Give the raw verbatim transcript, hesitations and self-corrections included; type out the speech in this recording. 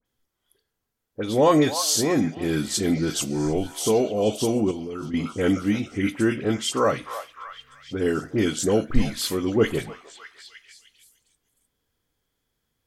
As long as sin is in this world, so also will there be envy, hatred, and strife. There is no peace for the wicked.